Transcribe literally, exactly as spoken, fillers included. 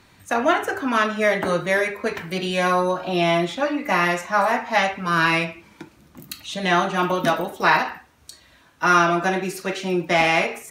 So I wanted to come on here and do a very quick video and show you guys how I pack my Chanel Jumbo Double Flap. Um, I'm going to be switching bags